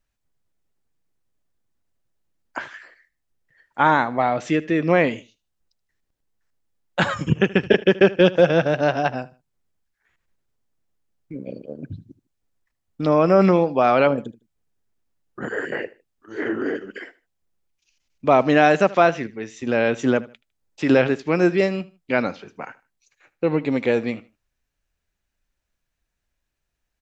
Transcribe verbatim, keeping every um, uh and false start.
Ah, wow, siete, nueve. No, no, no, va, ahora me... Va, mira, esa fácil, pues si la, si la, si la respondes bien, ganas, pues va. Pero porque me caes bien.